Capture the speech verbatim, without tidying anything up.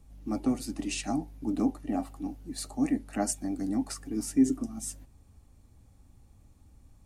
Мотор затрещал, гудок рявкнул, и вскоре красный огонек скрылся из глаз.